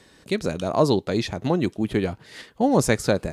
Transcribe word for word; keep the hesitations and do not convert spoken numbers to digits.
Képzeld el, azóta is, hát mondjuk úgy, hogy a homoszexualitás